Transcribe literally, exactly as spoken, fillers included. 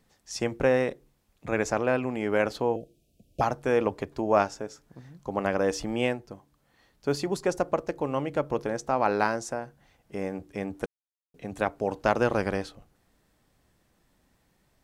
siempre regresarle al universo parte de lo que tú haces, uh-huh. como en agradecimiento. Entonces sí busqué esta parte económica, pero tener esta balanza en, entre, entre aportar de regreso.